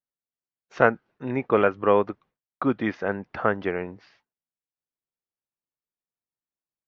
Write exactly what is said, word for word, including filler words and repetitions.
Saint Nicholas brought goodies and tangerines.